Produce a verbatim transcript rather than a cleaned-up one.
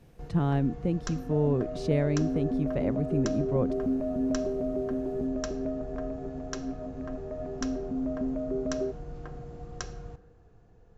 Time. Thank you for sharing. Thank you for everything that you brought.